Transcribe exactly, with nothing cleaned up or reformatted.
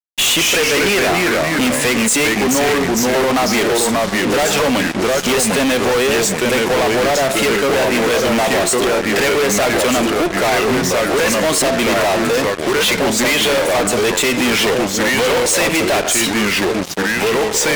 și prevenirea infecției cu noul coronavirus. Dragi români, este nevoie de colaborarea fiecăruia dintre dumneavoastră. Trebuie să acționăm cu calm, cu responsabilitate și cu grijă față de cei din jur. Vă rog să evitați.